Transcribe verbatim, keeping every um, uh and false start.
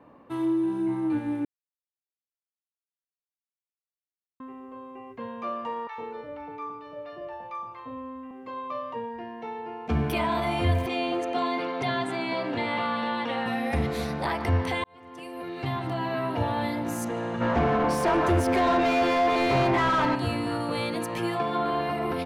Something's coming on you and it's pure.